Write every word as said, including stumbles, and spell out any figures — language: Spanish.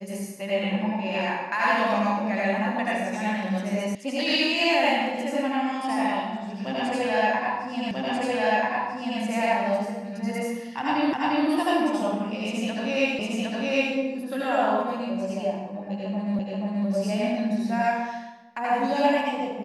es tener como que algo, ¿no? Como que alguna conversación. Entonces, siento yo que de repente se van a, o sea, nosotros podemos ayudar a quien, podemos ayudar a quien sea, todos. Entonces, a mí, a mí me gusta mucho porque siento que, siento que justo lo hago con poesía, como que como, como poesía me gusta ayudar a la gente.